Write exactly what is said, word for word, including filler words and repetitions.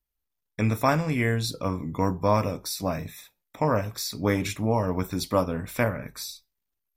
In the final years of Gorboduc's life, Porrex waged war with his brother Ferrex.